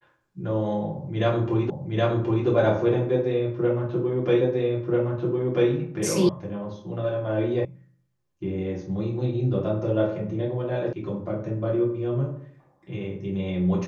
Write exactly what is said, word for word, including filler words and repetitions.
No miramos un poquito, miramos un poquito para afuera en vez de explorar nuestro propio país, de explorar nuestro propio país, Sí, pero tenemos una de las maravillas que es muy, muy lindo, tanto la Argentina como la, la que comparten varios biomas, eh, tiene mucho